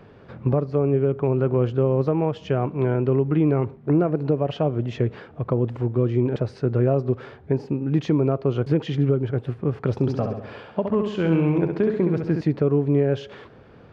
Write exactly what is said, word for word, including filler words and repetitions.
Bardzo niewielką odległość do Zamościa, do Lublina, nawet do Warszawy dzisiaj około dwóch godzin czas dojazdu, więc liczymy na to, że zwiększyć liczbę mieszkańców w Krasnymstawie. Oprócz tych inwestycji to również